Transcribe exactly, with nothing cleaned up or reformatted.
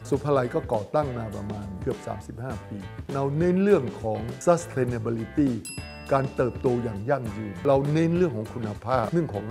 สุภาลัยก็ก่อตั้งมาประมาณเกือบสามสิบห้าปีเราเน้นเรื่องของ sustainability การเติบโตอย่างยั่งยืนเราเน้นเรื่องของคุณภาพเรื่องของ